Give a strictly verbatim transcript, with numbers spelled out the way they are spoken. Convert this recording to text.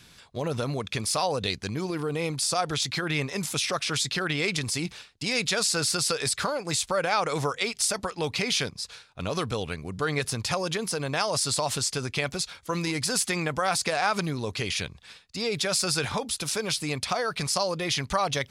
One of them would consolidate the newly renamed Cybersecurity and Infrastructure Security Agency. D H S says CISA is currently spread out over eight separate locations. Another building would bring its intelligence and analysis office to the campus from the existing Nebraska Avenue location. D H S says it hopes to finish the entire consolidation project